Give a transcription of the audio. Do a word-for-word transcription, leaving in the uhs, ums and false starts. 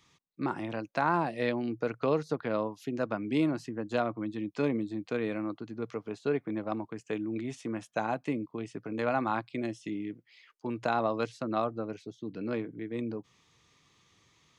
Ma in realtà è un percorso che ho fin da bambino, si viaggiava con i miei genitori, i miei genitori erano tutti e due professori, quindi avevamo queste lunghissime estati in cui si prendeva la macchina e si puntava o verso nord o verso sud. Noi vivendo